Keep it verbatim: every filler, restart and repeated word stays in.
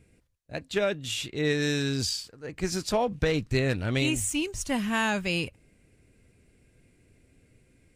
That judge is, because it's all baked in. I mean, he seems to have a